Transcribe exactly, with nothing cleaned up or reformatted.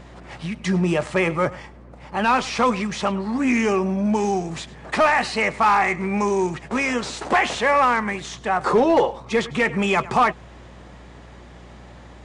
You do me a favor, and I'll show you some real moves. Classified moves. Real special army stuff. Cool. Just get me a part...